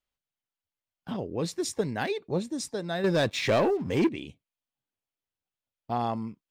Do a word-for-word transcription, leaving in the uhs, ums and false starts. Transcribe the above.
Oh, was this the night? Was this the night of that show? Maybe. Um,